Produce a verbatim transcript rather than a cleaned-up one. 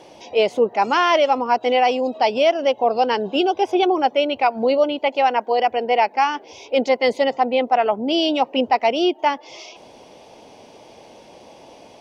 eh, Surcamares, vamos a tener ahí un taller de cordón andino que se llama, una técnica muy bonita que van a poder aprender acá, entretenciones también para los niños, pintacaritas.